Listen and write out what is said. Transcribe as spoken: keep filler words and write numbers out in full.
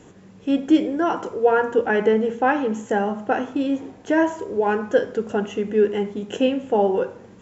he did not want to identify himself but he just wanted to contribute and he came forward